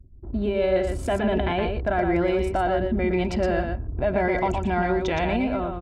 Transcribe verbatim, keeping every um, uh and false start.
year seven and eight that I really started moving into a very entrepreneurial journey of